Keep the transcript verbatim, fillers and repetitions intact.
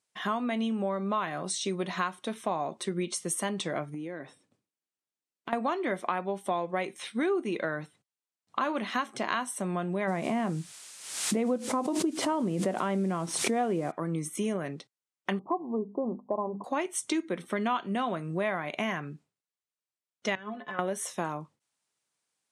how many more miles she would have to fall to reach the center of the earth. I wonder if I will fall right through the earth. I would have to ask someone where I am. They would probably tell me that I'm in Australia or New Zealand, and probably think that I'm quite stupid for not knowing where I am. Down Alice fell.